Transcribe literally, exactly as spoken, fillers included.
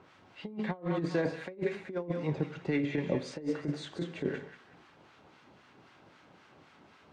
He encourages a faith-filled interpretation of sacred scripture.